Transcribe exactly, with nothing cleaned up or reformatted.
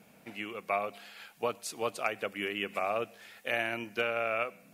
you about what's, what's I W A about. And uh,